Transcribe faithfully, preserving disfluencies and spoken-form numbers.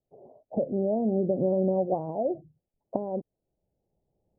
hit me, and we didn't really know why. Um,